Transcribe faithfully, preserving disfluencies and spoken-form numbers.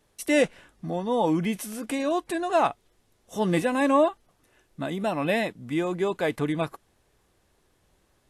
して物を売り続けようっていうのが本音じゃないの？まあ今のね、美容業界取り巻く